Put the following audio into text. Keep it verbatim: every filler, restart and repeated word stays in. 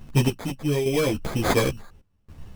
"Did it keep you awake?" he said.